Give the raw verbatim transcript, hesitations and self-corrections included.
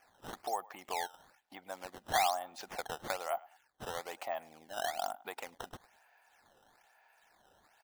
board people, give them the talents, et cetera, et cetera, so they can uh, they can